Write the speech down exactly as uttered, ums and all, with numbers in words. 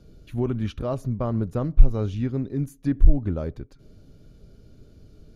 wurde die Straßenbahn mitsamt Passagieren ins Depot geleitet.